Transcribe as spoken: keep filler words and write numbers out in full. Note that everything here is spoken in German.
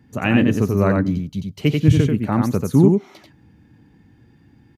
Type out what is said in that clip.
Das eine ist sozusagen die, die, die technische, wie kam es dazu?